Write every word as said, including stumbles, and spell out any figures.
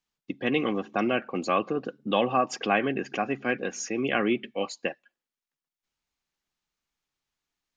Depending on the standard consulted, Dalhart's climate is classified as semi-arid or steppe.